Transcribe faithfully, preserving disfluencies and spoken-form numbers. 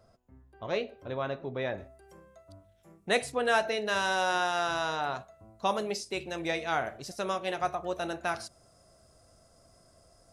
Okay? Maliwanag po ba yan? Next po natin na uh, common mistake ng B I R. Isa sa mga kinakatakutan ng tax